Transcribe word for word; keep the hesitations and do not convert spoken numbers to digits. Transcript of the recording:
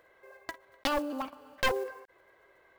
Ella.